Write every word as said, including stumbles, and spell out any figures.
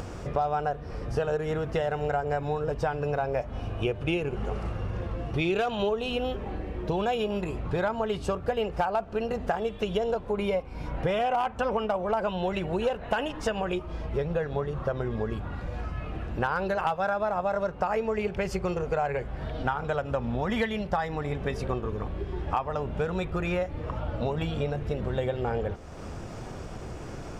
பாவானார் சிலர் இருபத்தி ஆயிரம்ங்கிறாங்க, மூணு லட்சம் ஆண்டுங்கிறாங்க. எப்படியே இருக்கட்டும், பிற மொழியின் துணையின்றி பிறமொழி சொற்களின் கலப்பின்றி தனித்து இயங்கக்கூடிய பேராற்றல் கொண்ட உலகம் மொழி, உயர் தனிச்ச மொழி எங்கள் மொழி தமிழ் மொழி. நாங்கள் அவரவர் அவரவர் தாய்மொழியில் பேசிக்கொண்டிருக்கிறார்கள், நாங்கள் அந்த மொழிகளின் தாய்மொழியில் பேசிக்கொண்டிருக்கிறோம். அவ்வளவு பெருமைக்குரிய மொழி இனத்தின் பிள்ளைகள் நாங்கள்.